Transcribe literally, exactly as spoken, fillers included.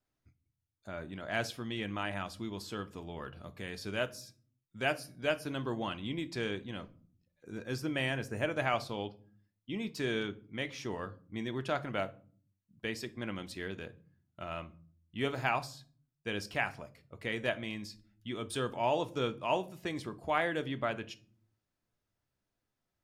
uh, you know, as for me and my house, we will serve the Lord. Okay, so that's that's that's the number one. You need to, you know, as the man, as the head of the household, you need to make sure. I mean, we're talking about basic minimums here. That um, you have a house that is Catholic. Okay, that means you observe all of the all of the things required of you by the